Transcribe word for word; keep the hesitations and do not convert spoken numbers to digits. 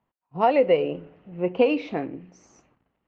holiday, vacations.